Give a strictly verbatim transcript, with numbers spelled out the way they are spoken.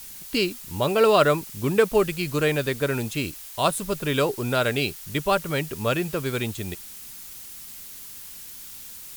వ్యక్తి మంగళవారం గుండెపోటుకి గురైన దగ్గర నుంచి ఆసుపత్రిలో ఉన్నారని డిపార్ట్మెంట్ మరింత వివరించింది.